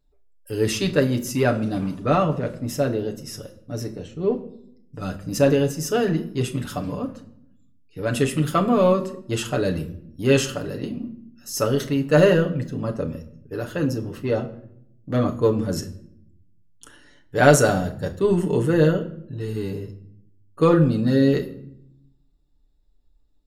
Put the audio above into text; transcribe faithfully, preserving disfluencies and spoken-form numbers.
ראשית היציאה מן המדבר והכניסה לארץ ישראל. מה זה קשור? בכניסה לארץ ישראל יש מלחמות, כיוון שיש מלחמות יש חללים. יש חללים, אז צריך להיטהר מטומאת המת, ולכן זה מופיע במקום הזה. ואז הכתוב עובר לכל מיני